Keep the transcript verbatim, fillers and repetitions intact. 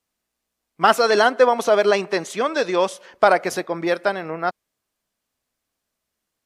Más adelante vamos a ver la intención de Dios para que se conviertan en una